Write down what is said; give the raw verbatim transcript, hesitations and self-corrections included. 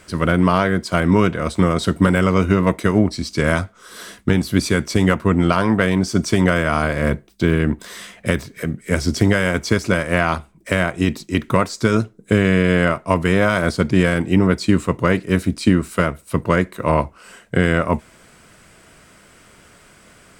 til hvordan markedet tager imod det og sådan noget, så kan man allerede høre, hvor kaotisk det er. Mens hvis jeg tænker på den lange bane, så tænker jeg, at, øh, at, altså, tænker jeg, at Tesla er, er et, et godt sted øh, at være. Altså, det er en innovativ fabrik, effektiv fa- fabrik, og, øh, og